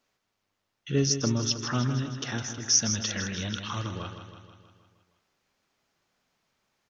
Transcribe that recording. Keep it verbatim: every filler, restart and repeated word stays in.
It is the most prominent Catholic cemetery in Ottawa.